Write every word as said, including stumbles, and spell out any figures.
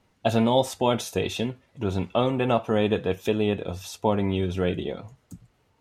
As an all-sports station, it was an owned and operated affiliate of Sporting News Radio.